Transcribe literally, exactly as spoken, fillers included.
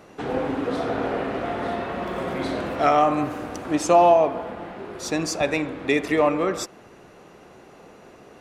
Um, we saw since I think day three onwards